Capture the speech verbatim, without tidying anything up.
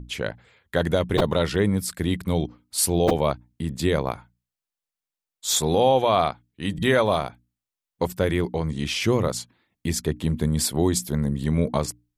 когда Преображенец крикнул «Слово и дело». «Слово и дело!» — повторил он еще раз и с каким-то несвойственным ему